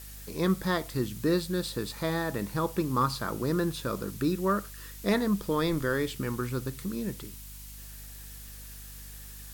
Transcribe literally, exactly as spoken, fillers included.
The impact his business has had in helping Maasai women sell their beadwork and employing various members of the community.